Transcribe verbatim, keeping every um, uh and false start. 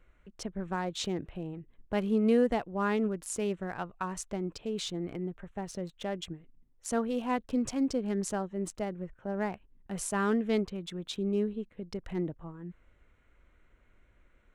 to provide champagne, but he knew that wine would savor of ostentation in the professor's judgment, so he had contented himself instead with claret, a sound vintage which he knew he could depend upon.